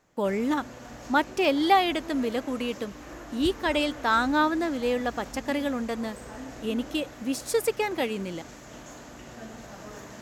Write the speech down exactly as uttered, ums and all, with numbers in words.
കൊള്ളാം! മറ്റെല്ലായിടത്തും വില കൂടിയിട്ടും ഈ കടയിൽ താങ്ങാവുന്ന വിലയുള്ള പച്ചക്കറികൾ ഉണ്ടെന്ന് എനിക്ക് വിശ്വസിക്കാൻ കഴിയുന്നില്ല.